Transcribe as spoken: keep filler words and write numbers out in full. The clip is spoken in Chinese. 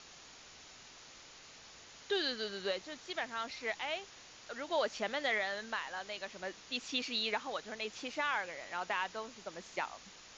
对对对对对，就基本上是哎。如果我前面的人买了那个什么第七十一，然后我就是那七十二个人，然后大家都是这么想。